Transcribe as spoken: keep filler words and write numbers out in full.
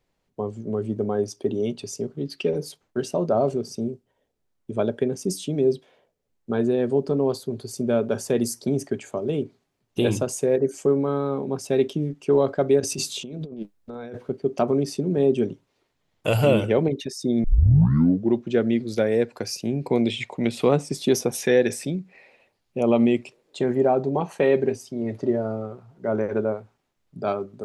uma, uma vida mais experiente, assim, eu acredito que é super saudável, assim, e vale a pena assistir mesmo. Mas é, voltando ao assunto, assim, da, da série Skins que eu te falei, essa Sim. série foi uma, uma série que, que eu acabei assistindo na época que eu tava no ensino médio ali. E Aham. realmente, assim, o grupo de amigos da época, assim, quando a gente começou a assistir essa série, assim, ela meio que tinha virado uma febre, assim, entre a galera da, da, da